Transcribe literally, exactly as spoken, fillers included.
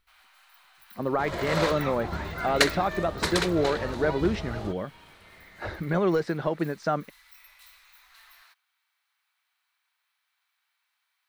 on the ride to Danville, Illinois. Uh, they talked about the Civil War and the Revolutionary War. Miller listened, hoping that some